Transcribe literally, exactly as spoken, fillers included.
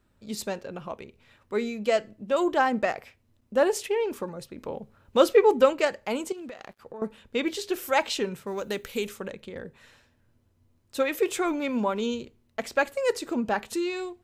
you spent in a hobby, where you get no dime back. That is streaming for most people. Most people don't get anything back, or maybe just a fraction for what they paid for that gear. So if you're throwing in money, expecting it to come back to you